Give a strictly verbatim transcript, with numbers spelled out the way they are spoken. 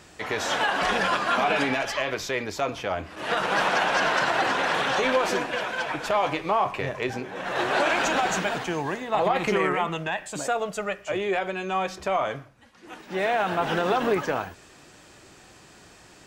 Because I don't think that's ever seen the sunshine. He wasn't the target market, yeah. isn't... Well, Richard likes a bit of jewellery. You like, like jewellery around the neck, so Mate. sell them to Richard. Are you having a nice time? Yeah, I'm having a lovely time.